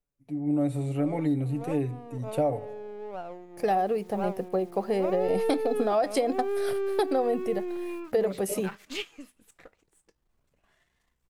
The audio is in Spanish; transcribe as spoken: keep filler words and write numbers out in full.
uno de esos remolinos y te, y chao. Claro, y también te puede coger eh, una ballena. No, mentira. Pero pues sí. Jesus Christ.